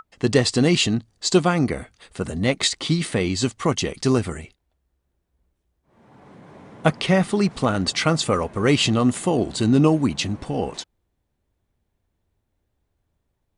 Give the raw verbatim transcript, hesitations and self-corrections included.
The destination, Stavanger, for the next key phase of project delivery. A carefully planned transfer operation unfolds in the Norwegian port.